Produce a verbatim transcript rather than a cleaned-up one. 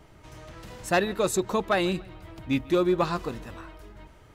शारीरिक सुख पाई द्वितीय विवाह करदेला।